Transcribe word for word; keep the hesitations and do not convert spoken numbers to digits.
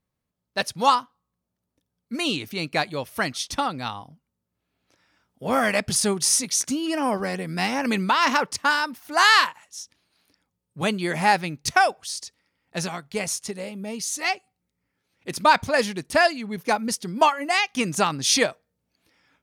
That's moi. Me, if you ain't got your French tongue on. We're at episode sixteen already, man. I mean, my, how time flies when you're having toast, as our guest today may say. It's my pleasure to tell you we've got Mister Martin Atkins on the show.